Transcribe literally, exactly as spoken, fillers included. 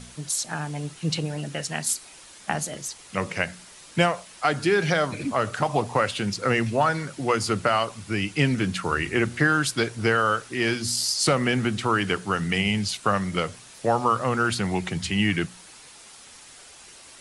um, and continuing the business as is. Okay. Now, I did have a couple of questions. I mean, one was about the inventory. It appears that there is some inventory that remains from the former owners and will continue to